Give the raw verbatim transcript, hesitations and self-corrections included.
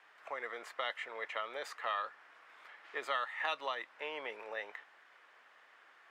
point of inspection, which on this car is our headlight aiming link.